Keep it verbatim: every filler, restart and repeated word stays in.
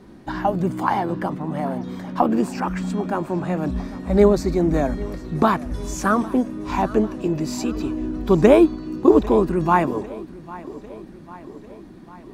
How the fire will come from heaven, how the destructions will come from heaven, and he was sitting there. But something happened in the city. Today, we would call it revival.